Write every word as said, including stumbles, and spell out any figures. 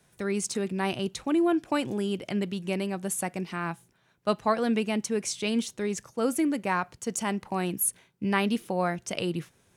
threes to ignite a twenty-one point lead in the beginning of the second half, but Portland began to exchange threes, closing the gap to ten points, ninety-four to eighty-four.